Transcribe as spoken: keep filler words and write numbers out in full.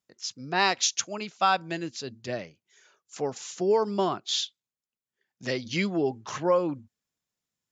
It's max twenty-five minutes a day for four months that you will grow